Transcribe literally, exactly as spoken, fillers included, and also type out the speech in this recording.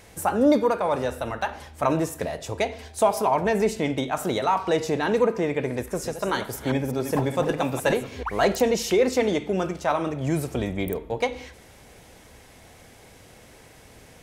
అన్ని కూడా కవర్ చేస్తామన్నమాట from the scratch. Okay, so అసలు ఆర్గనైజేషన్ ఏంటి, అసలు ఎలా అప్లై చేయాలి అన్ని కూడా క్లియర్ కట్గా డిస్కస్ చేస్తాను. నాకు స్క్రీన్ మీదకి చూస్తే బిఫోర్ దట్ కంపల్సరీ లైక్ చేయండి, షేర్ చేయండి, ఎక్కువ మందికి చాలా మందికి యూజ్ఫుల్ ఈ వీడియో. ఓకే,